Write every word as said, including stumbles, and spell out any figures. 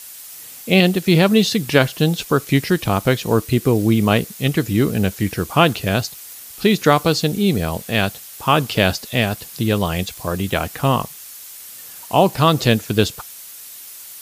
And if you have any suggestions for future topics or people we might interview in a future podcast, please drop us an email at podcast at the alliance party dot com. All content for this